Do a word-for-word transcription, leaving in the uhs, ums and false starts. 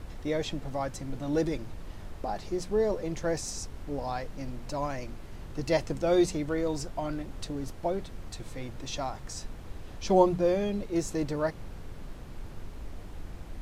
The ocean provides him with a living, but his real interests lie in dying, the death of those he reels on to his boat to feed the sharks. Sean Byrne is the direct